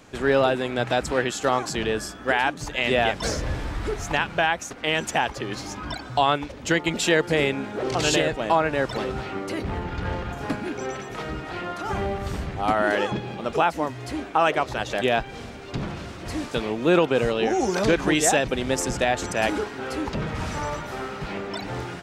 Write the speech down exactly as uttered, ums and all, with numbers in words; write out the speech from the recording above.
He's realizing that that's where his strong suit is. Grabs and yeah. Gimps. Snapbacks and tattoos. On drinking champagne on an airplane. On an airplane. Alrighty. On the platform, I like up smash there. Yeah. Done a little bit earlier. Ooh, good cool, reset, yeah. But he missed his dash attack.